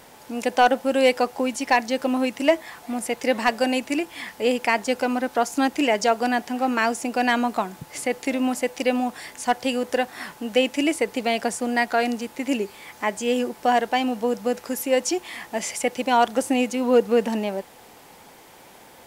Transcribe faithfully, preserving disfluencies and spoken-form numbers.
तरफ एक क्विज कार्यक्रम होता मुझे भाग नहीं यही कार्यक्रम प्रश्न थिला जगन्नाथ मौसी नाम कौन से मुझे मु सठिक उत्तर देती से एक सुना कॉइन जीति आज यही उपहार पाई मु बहुत बहुत खुशी अच्छी से अर्गस न्यूज को बहुत बहुत धन्यवाद।